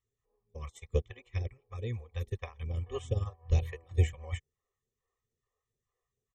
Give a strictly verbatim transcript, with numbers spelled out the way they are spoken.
فارسی کاتولیک هر روز برای مدت تقریبا دو ساعت در خدمت شما